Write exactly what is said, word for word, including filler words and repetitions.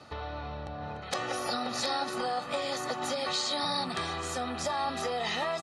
Sometimes love is addiction, sometimes it hurts.